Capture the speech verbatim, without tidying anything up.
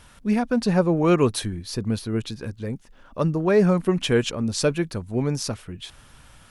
"We happen to have a word or two," said Mister Richards at length, on the way home from church on the subject of women's suffrage.